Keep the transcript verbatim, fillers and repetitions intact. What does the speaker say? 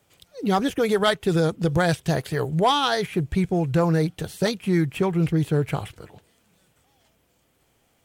You know, I'm just going to get right to the, the brass tacks here. Why should people donate to Saint Jude Children's Research Hospital?